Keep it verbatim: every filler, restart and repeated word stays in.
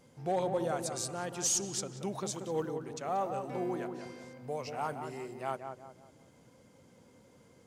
Бога бояться, знають Ісуса, Духа Святого люблять. Алілуя! Боже, амінь.